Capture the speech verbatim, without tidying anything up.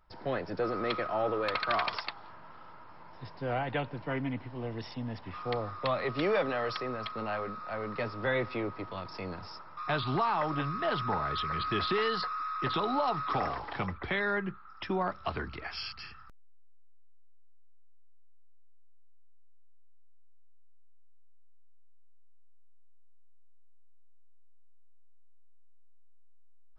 points. It doesn't make it all the way across. Just, uh, I doubt that very many people have ever seen this before. Well, if you have never seen this, then I would, I would guess very few people have seen this. As loud and mesmerizing as this is, it's a love call compared to our other guest.